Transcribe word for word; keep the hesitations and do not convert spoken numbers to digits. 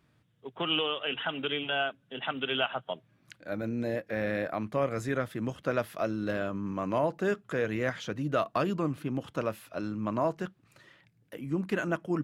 وكله الحمد لله الحمد لله حصل. من أمطار غزيرة في مختلف المناطق، رياح شديدة أيضا في مختلف المناطق. يمكن أن نقول